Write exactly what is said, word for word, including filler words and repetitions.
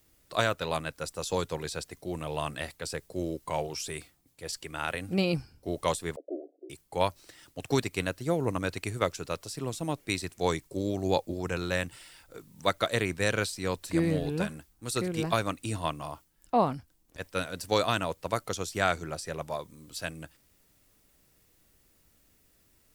ajatellaan, että sitä soitollisesti kuunnellaan ehkä se kuukausi keskimäärin, niin. kuukausi-viikkoa. Mutta kuitenkin, että jouluna me jotenkin hyväksytään, että silloin samat biisit voi kuulua uudelleen, vaikka eri versiot kyllä, ja muuten. Mielestäni se on jotenkin aivan ihanaa. On. Että, että voi aina ottaa, vaikka se olisi jäähyllä siellä sen